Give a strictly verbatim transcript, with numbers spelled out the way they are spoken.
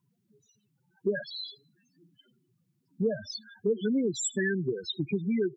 Yes. Yes. Let, let me expand this, because we are